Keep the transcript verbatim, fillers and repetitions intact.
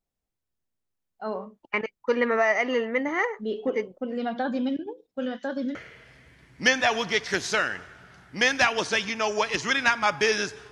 اه. يعني كل ما بقلل منها بي- كل كل ما بتاخدي منه كل ما بتاخدي منه Men that will get concerned. Men that will say, you know what, it's really not my business.